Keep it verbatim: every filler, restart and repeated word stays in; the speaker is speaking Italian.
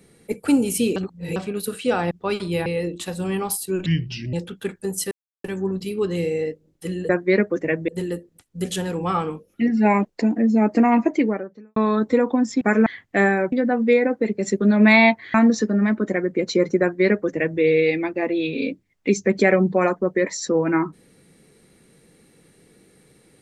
E quindi sì, la filosofia è poi, è- cioè, sono le nostre origini, è tutto il pensiero evolutivo de- del, Davvero potrebbe. del- del genere umano. Esatto, esatto. No, infatti guarda, te lo, te lo consiglio, parla eh, meglio davvero perché secondo me, quando secondo me potrebbe piacerti davvero, potrebbe magari rispecchiare un po' la tua persona.